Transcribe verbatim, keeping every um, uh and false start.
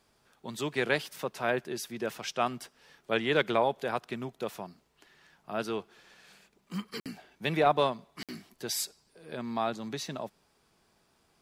und so gerecht verteilt ist wie der Verstand, weil jeder glaubt, er hat genug davon. Also, wenn wir aber das mal so ein bisschen auf